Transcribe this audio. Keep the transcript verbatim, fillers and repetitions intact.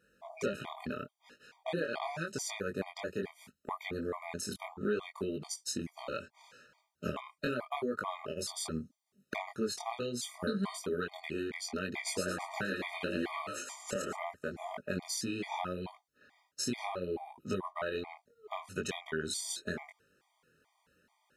Definitely not. Yeah, I have to say, like, a decade of working in romance is really cool to see that. Um, and I work on also some backlist titles for mm-hmm. the eighties, nineties, slash, and then and see how see how the writing of the genders and